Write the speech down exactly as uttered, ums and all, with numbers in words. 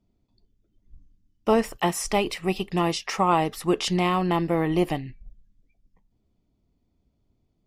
Both are state-recognized tribes which now number eleven.